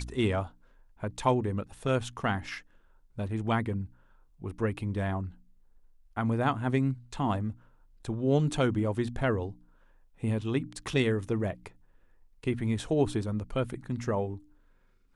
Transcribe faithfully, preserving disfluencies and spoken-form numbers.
ear had told him at the first crash that his wagon was breaking down, and without having time to warn Toby of his peril, he had leaped clear of the wreck, keeping his horses under perfect control.